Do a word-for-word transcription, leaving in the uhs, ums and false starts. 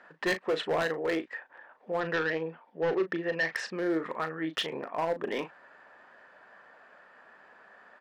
Dick was wide awake, wondering what would be the next move on reaching Albany.